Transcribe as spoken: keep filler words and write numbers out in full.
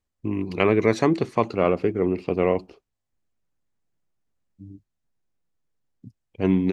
مم. انا رسمت في فترة على فكرة من الفترات. مم. كان